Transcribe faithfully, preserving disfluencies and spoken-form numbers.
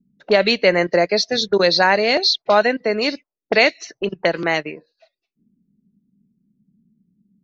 Els que habiten entre aquestes dues àrees poden tenir trets intermedis.